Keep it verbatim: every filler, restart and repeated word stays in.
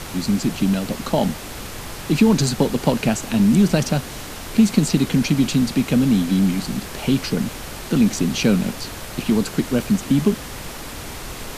musings at gmail dot com. If you want to support the podcast and newsletter, please consider contributing to become an E V Musings patron. The link's in the show notes. If you want a quick reference ebook,